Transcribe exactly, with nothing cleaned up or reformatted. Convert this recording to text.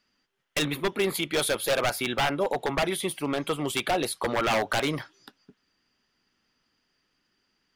El mismo principio se observa silbando o con varios instrumentos musicales, como la ocarina.